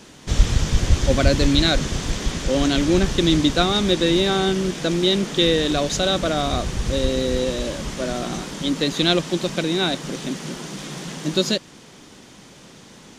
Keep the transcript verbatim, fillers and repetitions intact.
O para terminar, con algunas que me invitaban me pedían también que la usara para, eh, para intencionar los puntos cardinales, por ejemplo. Entonces